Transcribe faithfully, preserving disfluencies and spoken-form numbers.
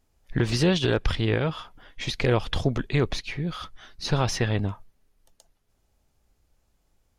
Le visage de la prieure, jusqu'alors trouble et obscur, sera Serena.